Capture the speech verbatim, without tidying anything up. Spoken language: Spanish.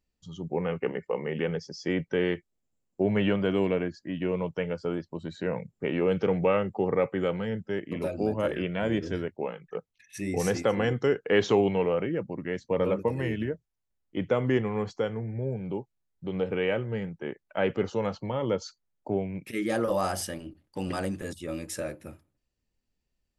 a suponer que mi familia necesite un millón de dólares y yo no tenga esa disposición, que yo entre a un banco rápidamente y lo coja y nadie se dé cuenta. Sí, honestamente, sí, eso uno lo haría porque es para la familia y también uno está en un mundo donde realmente hay personas malas con... Que ya lo hacen con mala intención, exacto.